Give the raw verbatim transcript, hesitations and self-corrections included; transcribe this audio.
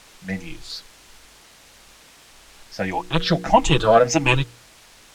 menus. So your actual content items are managed